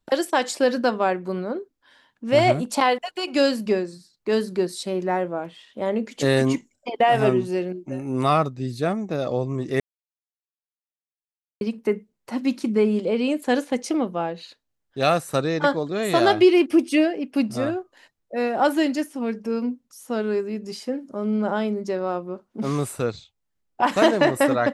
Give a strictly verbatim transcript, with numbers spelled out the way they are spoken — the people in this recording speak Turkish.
Sarı saçları da var bunun. Hı Ve hı. içeride de göz göz, göz göz şeyler var. Yani küçük E, küçük şeyler var hem üzerinde. nar diyeceğim de olmuyor. E, Erik de tabii ki değil. Erik'in sarı saçı mı var? ya sarı erik Ah, oluyor sana ya. bir ipucu, Ha. ipucu. Ee, az önce sorduğum soruyu düşün. Onunla aynı cevabı. Mısır. Sen de mısır